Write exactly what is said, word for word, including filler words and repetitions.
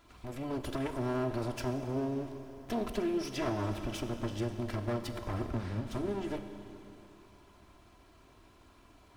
Mówimy tutaj o gazociągu, tym, który już działa od pierwszego października, Baltic Pipe. Mhm. Co mieli